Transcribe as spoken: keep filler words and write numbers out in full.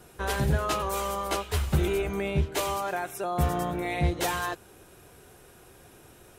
Y mi corazón ella